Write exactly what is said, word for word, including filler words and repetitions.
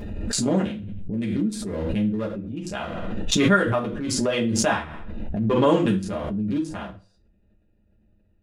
Next morning, when the goose girl came to let the geese out, she heard how the priest lay in the sack and bemoaned himself in the goose house.